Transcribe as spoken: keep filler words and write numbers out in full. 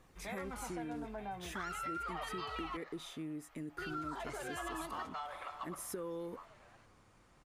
tend to translate into bigger issues in the criminal justice system. And so